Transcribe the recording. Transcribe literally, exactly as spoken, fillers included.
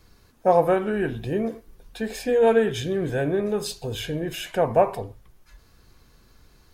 Aɣbalu yeldin d tikti ara yeǧǧen imdanen ad sqedcen ifecka baṭel.